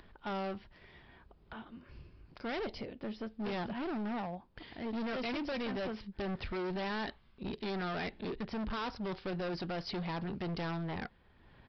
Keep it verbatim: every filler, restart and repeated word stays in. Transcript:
of um, gratitude. There's a, yeah. I don't know. It's, you know, anybody that's been through that, you know, it's impossible for those of us who haven't been down that